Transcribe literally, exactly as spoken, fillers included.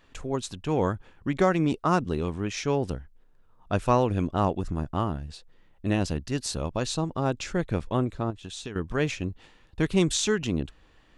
towards the door, regarding me oddly over his shoulder. I followed him out with my eyes, and as I did so, by some odd trick of unconscious cerebration, there came surging into